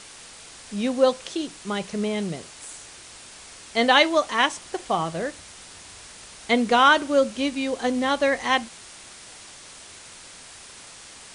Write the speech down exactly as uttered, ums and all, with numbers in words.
you will keep my commandments. And I will ask the Father, and God will give you another advocate